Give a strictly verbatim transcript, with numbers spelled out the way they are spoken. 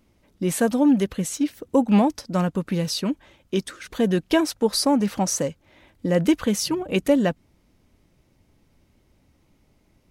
Les syndromes dépressifs augmentent dans la population et touchent près de quinze pour cent des Français. La dépression est-elle la